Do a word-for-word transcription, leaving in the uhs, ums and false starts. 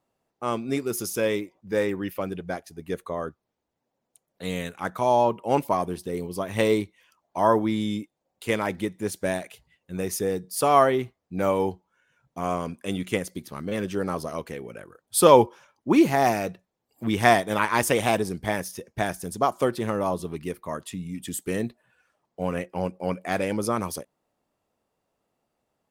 Um, needless to say, they refunded it back to the gift card. And I called on Father's Day and was like, hey, are we, can I get this back? And they said, sorry, no. Um, and you can't speak to my manager. And I was like, okay, whatever. So we had, we had, and I, I say had as in past, past tense, about thirteen hundred dollars of a gift card to you to spend on a, on, on at Amazon. I was like,